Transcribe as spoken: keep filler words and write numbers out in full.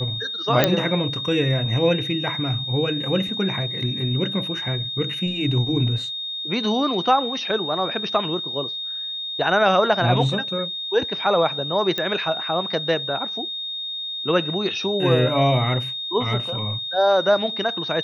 طبعا. صدر وبعدين دي صاير. حاجه منطقيه، يعني هو اللي فيه اللحمه، وهو اللي هو اللي فيه كل حاجه. ال- الورك ما فيهوش حاجه، الورك فيه دهون بس. فيه دهون وطعمه مش حلو، انا ما بحبش طعم الورك خالص. يعني انا هقول لك، انا ما ممكن بالظبط. اكل اه. ورك في حاله واحده، ان هو بيتعمل ح- حمام كداب ده، عارفه؟ اللي هو يجيبوه يحشوه اه، عارف رز عارف والكلام اه. ده ده ممكن اكله ساعتها.